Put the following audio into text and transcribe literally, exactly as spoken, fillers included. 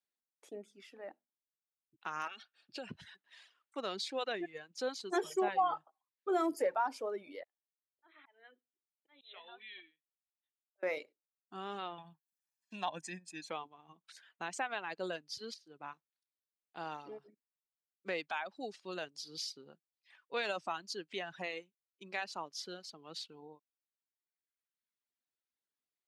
听提示的呀。啊，这不能说的语言，真实存在语言，不能用嘴巴说的语言。那还能那语言手语？对。啊，脑筋急转弯。来，下面来个冷知识吧。呃，嗯、美白护肤冷知识：为了防止变黑，应该少吃什么食物？